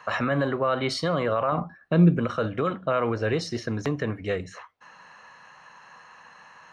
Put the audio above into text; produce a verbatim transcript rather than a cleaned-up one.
Ṛaḥman Alwaɣlisi yeɣra am Ibn Xeldun ɣer uḍris di temdint n Bgayet.